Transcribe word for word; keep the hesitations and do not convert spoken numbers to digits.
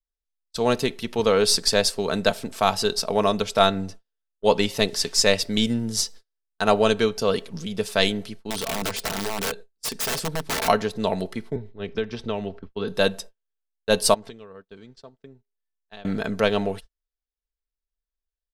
So I want to take people that are successful in different facets. I want to understand what they think success means, and I want to be able to like redefine people's understanding that successful people are just normal people. Like they're just normal people that did did something or are doing something, um, and bring a more